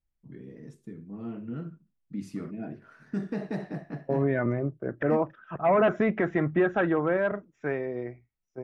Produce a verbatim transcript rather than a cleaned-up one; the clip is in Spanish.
Ve, este man, ¿no? Visionario. obviamente. Pero ahora sí que si empieza a llover, se, se